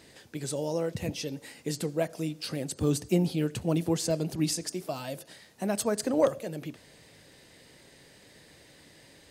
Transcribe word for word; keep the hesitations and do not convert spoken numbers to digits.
because all our attention is directly transposed in here twenty-four seven, three sixty-five, and that's why it's going to work. And then people...